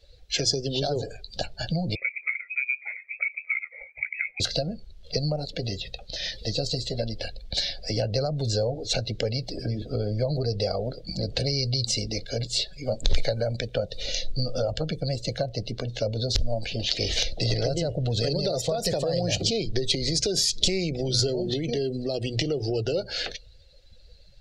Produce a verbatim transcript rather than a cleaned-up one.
Сейчас я Диму зову. Da, nu, e numărați pe degete. Deci asta este realitatea. Iar de la Buzău s-a tipărit Ioan Gură de Aur, trei ediții de cărți pe care le-am pe toate. Aproape că nu este carte tipărită la Buzău să nu am și în șchei. Deci relația cu Buzău păi nu, dar foarte faină. Avem un șchei. Deci există schei Buzăului de la Vintilă Vodă.